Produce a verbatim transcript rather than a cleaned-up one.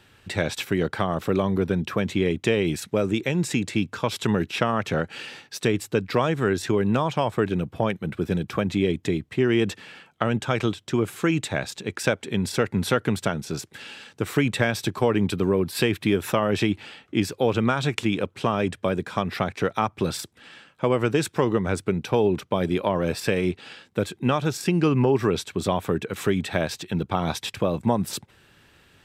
test for your car for longer than twenty-eight days. Well, the N C T customer charter states that drivers who are not offered an appointment within a twenty-eight day period are entitled to a free test, except in certain circumstances. The free test, according to the Road Safety Authority, is automatically applied by the contractor Applus. However, this programme has been told by the R S A that not a single motorist was offered a free test in the past twelve months.